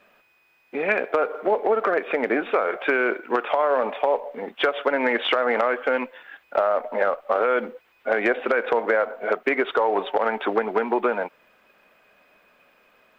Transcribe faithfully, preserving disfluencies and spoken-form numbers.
Yeah, but what, what a great thing it is, though, to retire on top, just winning the Australian Open. Uh, you know, I heard uh, yesterday talk about her biggest goal was wanting to win Wimbledon, and